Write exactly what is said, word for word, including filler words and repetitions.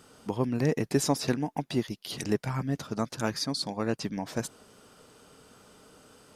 Bromley est essentiellement empirique, les paramètres d'interaction sont relativement faciles.